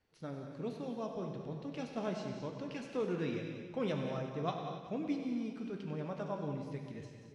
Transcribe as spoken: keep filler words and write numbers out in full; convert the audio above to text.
つなぐクロスオーバーポイントポッドキャスト配信ポッドキャストルルイエ。今夜もお相手はコンビニに行く時も山高帽にステッキです。